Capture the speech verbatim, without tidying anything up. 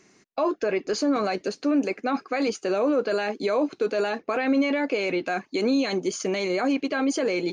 Autorite sõnul aitas tundlik nahk välistele oludele ja ohtudele paremini reageerida ja nii andis see neile jahipidamisel eelise.